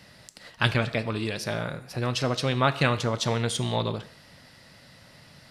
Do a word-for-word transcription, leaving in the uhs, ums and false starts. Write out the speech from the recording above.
Anche perché, voglio dire, se, se non ce la facciamo in macchina non ce la facciamo in nessun modo.